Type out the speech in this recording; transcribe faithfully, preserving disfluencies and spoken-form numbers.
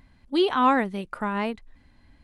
"We are," they cried.